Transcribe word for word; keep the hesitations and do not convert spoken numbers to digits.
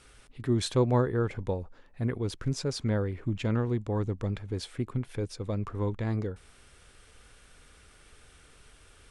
He grew still more irritable, and it was Princess Mary who generally bore the brunt of his frequent fits of unprovoked anger.